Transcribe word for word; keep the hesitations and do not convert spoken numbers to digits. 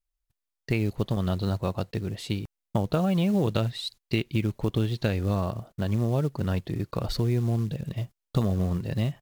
っていうこともなんとなく分かってくるし、まあ、お互いにエゴを出していること自体は何も悪くないというか、そういうもんだよねとも思うんだよね。